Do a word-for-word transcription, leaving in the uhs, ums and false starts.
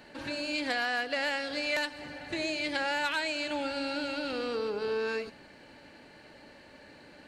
فيها لاغية فيها عين